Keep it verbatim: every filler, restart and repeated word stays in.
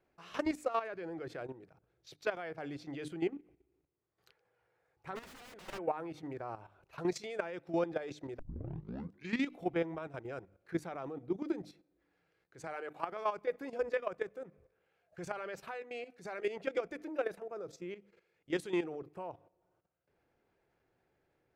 많이 쌓아야 되는 것이 아닙니다. 십자가에 달리신 예수님, 당신이 나의 왕이십니다. 당신이 나의 구원자이십니다. 이 고백만 하면 그 사람은 누구든지, 그 사람의 과거가 어땠든 현재가 어땠든, 그 사람의 삶이, 그 사람의 인격이 어땠든 간에 상관없이 예수님으로부터